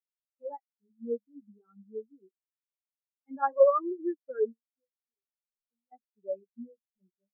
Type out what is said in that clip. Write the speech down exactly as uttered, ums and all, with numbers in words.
collection may be beyond your reach, and I will only refer you to yesterday's newspaper